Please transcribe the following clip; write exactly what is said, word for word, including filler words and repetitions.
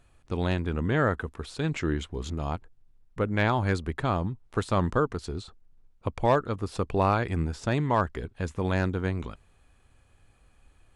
The land in America for centuries was not, but now has become, for some purposes, a part of the supply in the same market as the land of England.